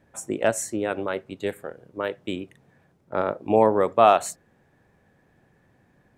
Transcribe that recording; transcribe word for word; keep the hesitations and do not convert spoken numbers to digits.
The S C N might be different. It might be uh, more robust.